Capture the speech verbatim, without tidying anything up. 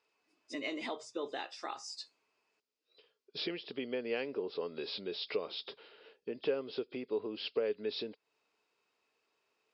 and, and helps build that trust. There seems to be many angles on this mistrust in terms of people who spread misinformation.